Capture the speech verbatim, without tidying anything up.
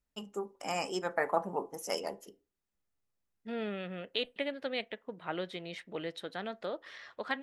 একটু আহ, এই ব্যাপারে কথা বলতে চাই আর কি। হুম হুম, এটা কিন্তু তুমি একটা খুব ভালো জিনিস বলেছো জানো তো। ওখানে